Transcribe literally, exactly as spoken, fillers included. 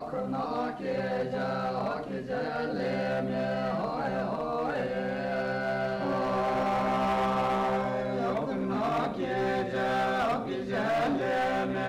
Na ke ja ke ja le me hoy hoy na ke ja ke ja le me